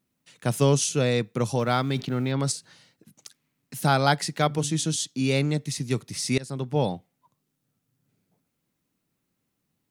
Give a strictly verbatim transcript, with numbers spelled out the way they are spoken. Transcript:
καθώς ε, προχωράμε, η κοινωνία μας θα αλλάξει κάπως ίσως η έννοια της ιδιοκτησίας, να το πω.